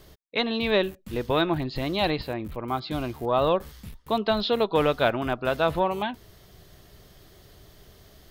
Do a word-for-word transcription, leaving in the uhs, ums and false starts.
En el nivel le podemos enseñar esa información al jugador con tan solo colocar una plataforma